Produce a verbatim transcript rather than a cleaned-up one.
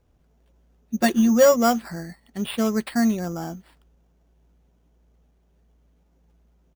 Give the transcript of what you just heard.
But you will love her, and she'll return your love.